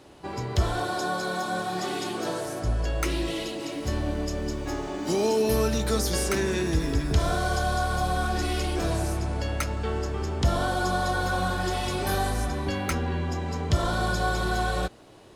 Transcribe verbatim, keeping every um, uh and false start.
Holy Ghost, we say. Holy Ghost, Holy Ghost, Holy